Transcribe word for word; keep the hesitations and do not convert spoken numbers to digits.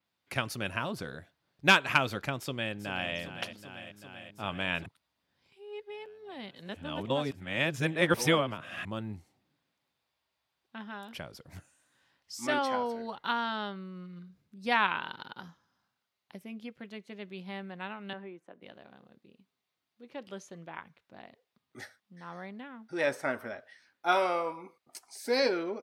Councilman Hauser. Not Hauser, Councilman. Uh, oh, man. No, Lloyd, man. Mun. Uh-huh. Chauser. So, um, yeah. I think you predicted it'd be him, and I don't know who you said the other one would be. We could listen back, but not right now. Who has time for that? Um, so,